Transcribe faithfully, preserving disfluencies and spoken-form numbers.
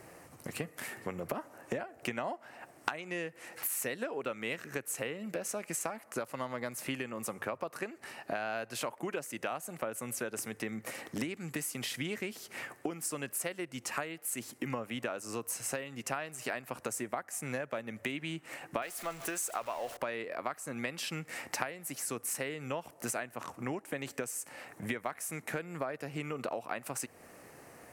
Okay, wunderbar. Ja, genau. Eine Zelle oder mehrere Zellen, besser gesagt. Davon haben wir ganz viele in unserem Körper drin. Äh, das ist auch gut, dass die da sind, weil sonst wäre das mit dem Leben ein bisschen schwierig. Und so eine Zelle, die teilt sich immer wieder. Also so Zellen, die teilen sich einfach, dass sie wachsen. Ne? Bei einem Baby weiß man das, aber auch bei erwachsenen Menschen teilen sich so Zellen noch. Das ist einfach notwendig, dass wir wachsen können weiterhin und auch einfach sich